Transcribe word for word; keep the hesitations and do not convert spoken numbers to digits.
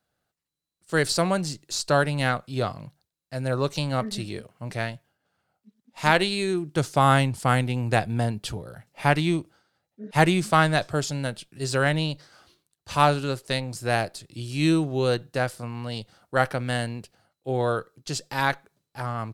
for if someone's starting out young and they're looking up mm-hmm. to you, okay, how do you define finding that mentor? How do you, how do you find that person? That is there any positive things that you would definitely recommend or just act, um,